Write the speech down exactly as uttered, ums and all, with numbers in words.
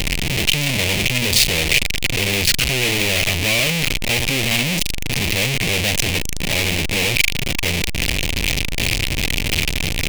the channel in this switch is clearly a line, all three lines, okay, well that's a part of the British, okay.